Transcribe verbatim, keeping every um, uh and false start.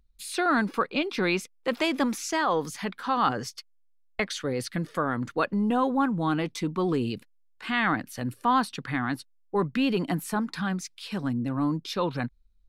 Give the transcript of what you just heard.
concern for injuries that they themselves had caused. X-rays confirmed what no one wanted to believe. Parents and foster parents were beating and sometimes killing their own children,